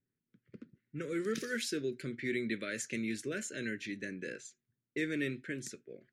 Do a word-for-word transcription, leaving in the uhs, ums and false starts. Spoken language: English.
No irreversible computing device can use less energy than this, even in principle.